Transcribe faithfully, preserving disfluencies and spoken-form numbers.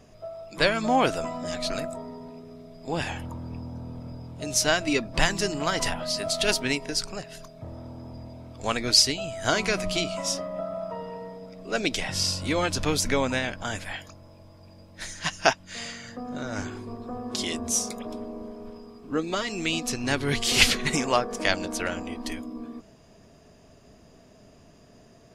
There are more of them, actually. Where? Inside the abandoned lighthouse. It's just beneath this cliff. Want to go see? I got the keys. Let me guess. You aren't supposed to go in there either. uh, kids. Remind me to never keep any locked cabinets around you two.